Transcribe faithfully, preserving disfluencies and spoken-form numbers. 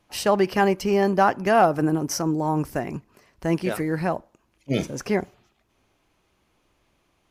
shelby county t n dot gov, and then on some long thing. Thank you yeah. for your help, mm. says Karen.